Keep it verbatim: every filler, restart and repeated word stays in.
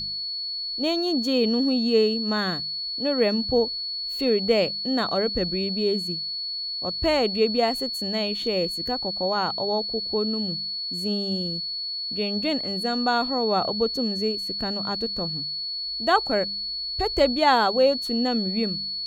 N'ani gyee ne ho yie maa ne werɛ mpo firi dɛ na ɔrepɛ biribi ezi. Ɔpɛɛ dua bi ase tenae hwɛɛ sika kɔkɔɔ a ɔwɔ kukuo no mu zinn, dwendwen ndzɛmba ahorow a obotum dze sika no atotɔ ho. Da kor, pɛtɛ bi a woetu nam wim